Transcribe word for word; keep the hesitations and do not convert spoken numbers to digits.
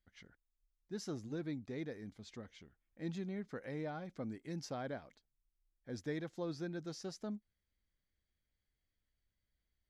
infrastructure. This is living data infrastructure, engineered for A I from the inside out. As data flows into the system,